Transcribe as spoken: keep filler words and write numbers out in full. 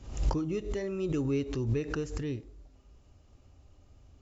Could you tell me the way to Baker Street?